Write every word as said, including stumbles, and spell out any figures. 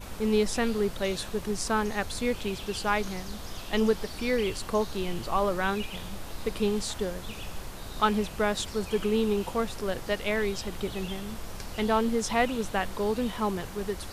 in the assembly place with his son Apsyrtus beside him, and with the furious Colchians all around him, the king stood. On his breast was the gleaming corselet that Ares had given him, and on his head was that golden helmet with its